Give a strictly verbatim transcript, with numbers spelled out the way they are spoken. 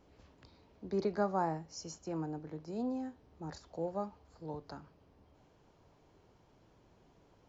береговая система наблюдения морского флота